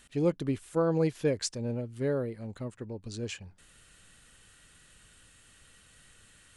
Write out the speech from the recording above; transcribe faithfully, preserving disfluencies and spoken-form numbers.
You look to be firmly fixed and in a very uncomfortable position.